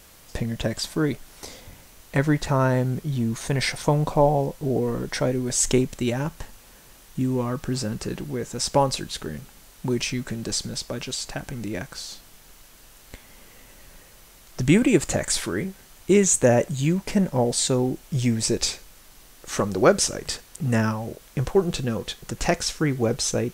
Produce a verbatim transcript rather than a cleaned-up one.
ping or text free. Every time you finish a phone call or try to escape the app, you are presented with a sponsored screen, which you can dismiss by just tapping the X. The beauty of text free is that you can also use it from the website. Now, important to note, the text free website